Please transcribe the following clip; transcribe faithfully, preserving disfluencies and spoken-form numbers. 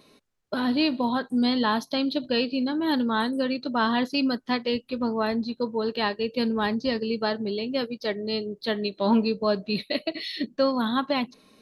अरे बहुत, मैं लास्ट टाइम जब गई थी ना, मैं हनुमानगढ़ी तो बाहर से ही मत्था टेक के भगवान जी को बोल के आ गई थी, हनुमान जी अगली बार मिलेंगे, अभी चढ़ने चढ़ नहीं पाऊंगी, बहुत भीड़ है। तो वहां पे